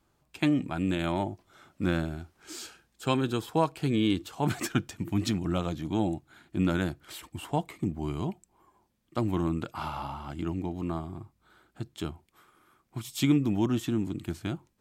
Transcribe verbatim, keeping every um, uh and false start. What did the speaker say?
캥 맞네요. 네. 처음에 저 소확행이 처음에 들을 때 뭔지 몰라가지고 옛날에 소확행이 뭐예요? 딱 물었는데 아 이런 거구나 했죠. 혹시 지금도 모르시는 분 계세요?